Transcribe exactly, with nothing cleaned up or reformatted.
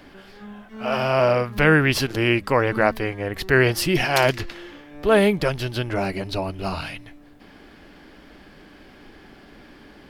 uh, very recently choreographing an experience he had playing Dungeons and Dragons online.